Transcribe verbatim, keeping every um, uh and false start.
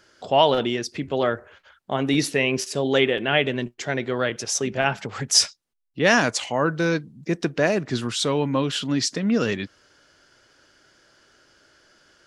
quality as people are on these things till late at night and then trying to go right to sleep afterwards. Yeah, it's hard to get to bed because we're so emotionally stimulated.